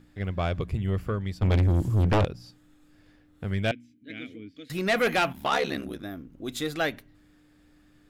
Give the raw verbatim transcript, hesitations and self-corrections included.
going to buy, but can you refer me somebody who, who does? I mean, that's, that was... He never got violent with them, which is like...